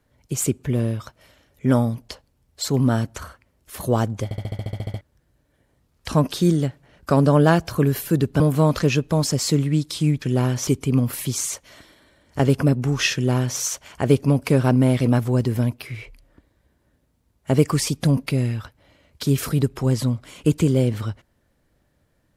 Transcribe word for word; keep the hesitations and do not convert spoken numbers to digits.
et ses pleurs, lentes, saumâtres, froides. Tranquille, quand dans l'âtre le feu de pain mon ventre et je pense à celui qui eut lasse été mon fils, avec ma bouche lasse, avec mon cœur amer et ma voix de vaincu. Avec aussi ton cœur, qui est fruit de poison, et tes lèvres,